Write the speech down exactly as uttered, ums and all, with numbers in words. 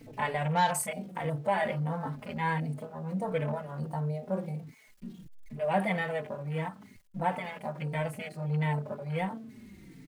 alarmarse a los padres, ¿no? Más que nada en este momento, pero bueno, él también porque lo va a tener de por vida, va a tener que aplicarse insulina de por vida.